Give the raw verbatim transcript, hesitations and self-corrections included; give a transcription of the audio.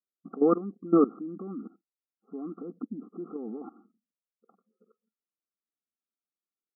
Får hun snøsyndrom, så han fikk ikke sove.